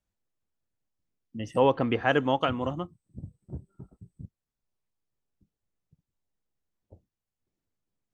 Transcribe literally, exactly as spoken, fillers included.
مش هو كان بيحارب مواقع المراهنة؟